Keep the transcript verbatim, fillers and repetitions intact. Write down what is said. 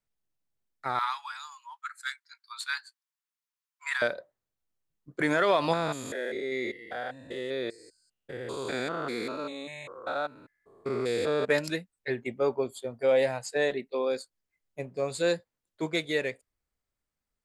Ah, bueno, no, perfecto. Entonces, mira, primero vamos a... eh, eh, depende el tipo de cocción que vayas a hacer y todo eso. Entonces, ¿tú qué quieres?